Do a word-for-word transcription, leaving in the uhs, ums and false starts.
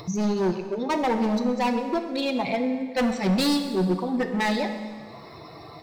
gì thì cũng bắt đầu hình dung ra những bước đi mà em cần phải đi đối với công việc này á.